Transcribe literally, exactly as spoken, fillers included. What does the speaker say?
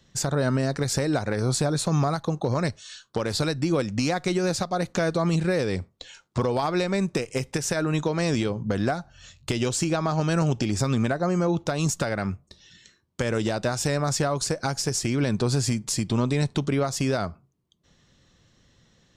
desarrollar a medida de crecer. Las redes sociales son malas con cojones. Por eso les digo, el día que yo desaparezca de todas mis redes, probablemente este sea el único medio, ¿verdad?, que yo siga más o menos utilizando. Y mira que a mí me gusta Instagram, pero ya te hace demasiado accesible. Entonces, si, si tú no tienes tu privacidad,